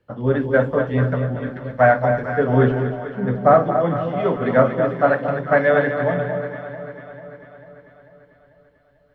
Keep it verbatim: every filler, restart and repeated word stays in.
a dessa audiência pública que vai acontecer hoje. Deputado, bom dia, obrigado por estar aqui no painel eletrônico.